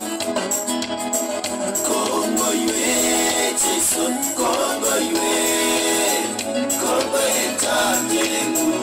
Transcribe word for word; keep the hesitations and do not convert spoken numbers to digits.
Kongo yue Jason Kongo yue Kongo etamyengu